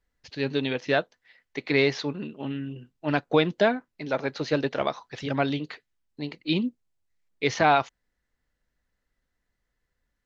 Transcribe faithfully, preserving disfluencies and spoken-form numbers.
estudiante de universidad, te crees un- un- una cuenta en la red social de trabajo que se llama Link, LinkedIn. Esa